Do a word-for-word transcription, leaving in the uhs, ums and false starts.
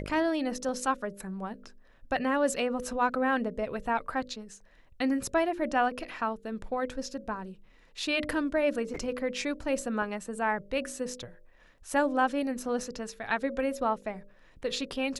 Catalina still suffered somewhat, but now was able to walk around a bit without crutches, and in spite of her delicate health and poor twisted body, she had come bravely to take her true place among us as our big sister, so loving and solicitous for everybody's welfare that she came to